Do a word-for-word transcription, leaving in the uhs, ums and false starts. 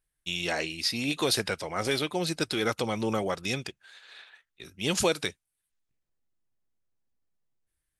Y ahí sí, co- se te tomas eso como si te estuvieras tomando un aguardiente. Es bien fuerte.